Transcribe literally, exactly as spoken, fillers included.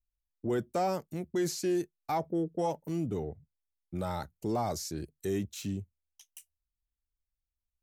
Weta mkpịsị akwụkwọ ndụ na klaasị echi.